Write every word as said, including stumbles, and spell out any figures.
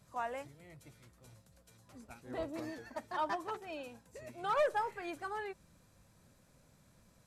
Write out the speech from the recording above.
¿Cuál es? Sí, me identifico. ¿A poco sí? Sí. No, lo estamos pellizcando.